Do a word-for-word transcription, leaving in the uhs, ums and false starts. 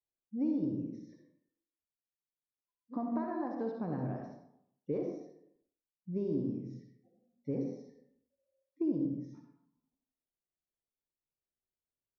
these. Compara las dos palabras. This, these. This, these.